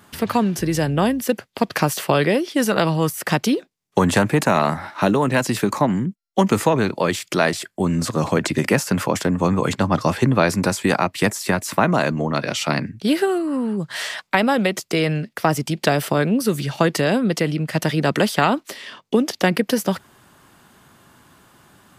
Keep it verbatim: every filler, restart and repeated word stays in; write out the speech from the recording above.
Willkommen zu dieser neuen S I P-Podcast-Folge. Hier sind eure Hosts Kathi und Jan-Peter. Hallo und herzlich willkommen. Und bevor wir euch gleich unsere heutige Gästin vorstellen, wollen wir euch nochmal darauf hinweisen, dass wir ab jetzt ja zweimal im Monat erscheinen. Juhu! Einmal mit den quasi Deep Dive-Folgen, so wie heute mit der lieben Katharina Blöcher. Und dann gibt es noch